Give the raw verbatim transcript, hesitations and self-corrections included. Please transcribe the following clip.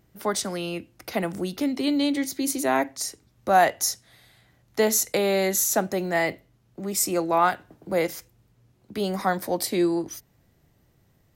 unfortunately kind of weakened the Endangered Species Act, but this is something that we see a lot with being harmful to